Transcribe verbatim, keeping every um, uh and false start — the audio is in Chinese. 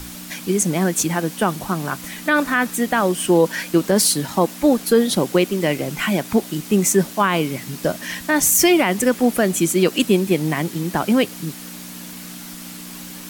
有些什么样的其他的状况啦，让他知道说有的时候不遵守规定的人他也不一定是坏人的。那虽然这个部分其实有一点点难引导，因为你